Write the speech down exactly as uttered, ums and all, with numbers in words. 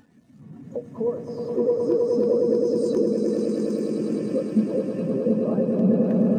Of course, it exists in the